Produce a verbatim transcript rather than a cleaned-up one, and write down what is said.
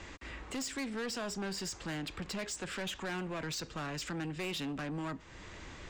This reverse osmosis plant protects the fresh groundwater supplies from invasion by more